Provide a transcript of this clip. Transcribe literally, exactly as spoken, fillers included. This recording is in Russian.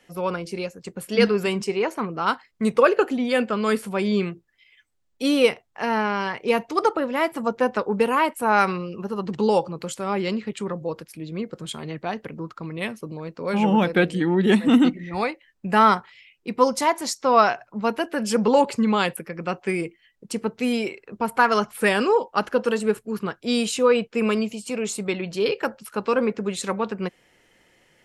зона интереса, типа следуй за интересом, да, не только клиента, но и своим. И, э, и оттуда появляется вот это, убирается вот этот блок на то, что а, я не хочу работать с людьми, потому что они опять придут ко мне с одной и той же. О, вот опять люди. Фигнёй. Да. И получается, что вот этот же блок снимается, когда ты, типа, ты поставила цену, от которой тебе вкусно, и еще и ты манифестируешь себе людей, с которыми ты будешь работать на